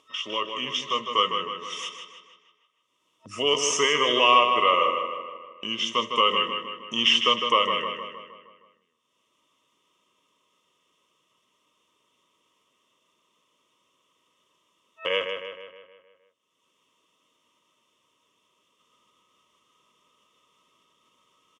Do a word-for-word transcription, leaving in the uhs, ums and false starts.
Slug instantâneo. Você ladra. Instantâneo. Instantâneo. É.